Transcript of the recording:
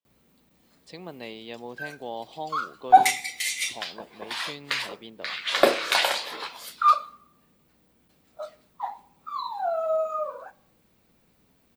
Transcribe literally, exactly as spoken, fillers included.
請問你有冇聽過康湖居唐綠尾村喺邊度？